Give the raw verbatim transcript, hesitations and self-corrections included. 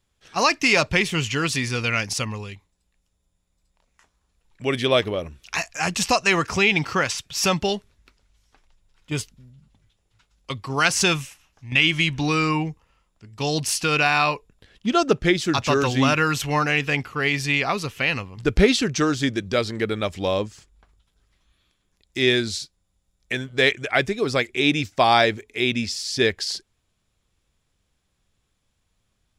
I like the uh, Pacers jerseys the other night in Summer League. What did you like about them? I, I just thought they were clean and crisp. Simple. Just aggressive navy blue. The gold stood out. You know the Pacer jersey. I thought the letters weren't anything crazy. I was a fan of them. The Pacer jersey that doesn't get enough love is, and they, I think it was like eighty-five, eighty-six.